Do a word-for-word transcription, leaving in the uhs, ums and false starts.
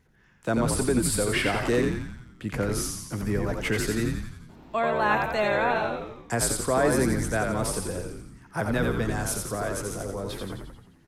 That must have been so shocking because of the electricity. Or lack thereof. As surprising as that must have been, I've never been as surprised as I was from